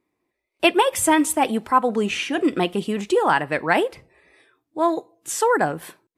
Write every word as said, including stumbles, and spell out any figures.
It makes sense that you probably shouldn't make a huge deal out of it, right? Well, sort of.